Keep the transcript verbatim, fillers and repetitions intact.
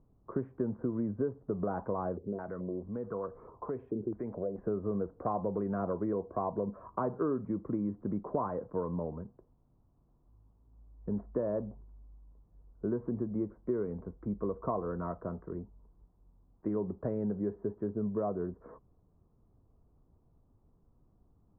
Christians who resist the Black Lives Matter movement, or Christians who think racism is probably not a real problem, I'd urge you please to be quiet for a moment. Instead, listen to the experience of people of color in our country. Feel the pain of your sisters and brothers